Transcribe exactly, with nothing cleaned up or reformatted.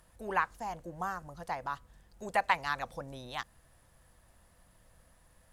กูรักแฟนกูมากมึงเข้าใจปะกูจะแต่งงานกับคนนี้อ่ะ